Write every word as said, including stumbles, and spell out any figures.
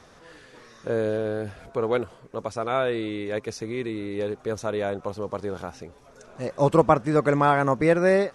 Eh, pero bueno, no pasa nada y hay que seguir y pensar ya en el próximo partido de Racing. Eh, otro partido que el Málaga no pierde,